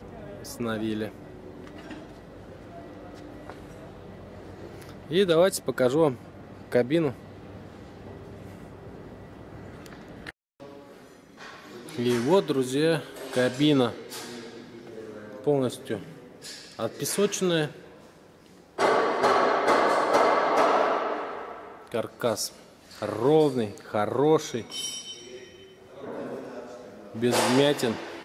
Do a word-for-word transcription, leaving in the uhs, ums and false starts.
установили. И давайте покажу вам кабину. И вот, друзья, кабина полностью отпесоченная. Каркас ровный, хороший, без вмятин.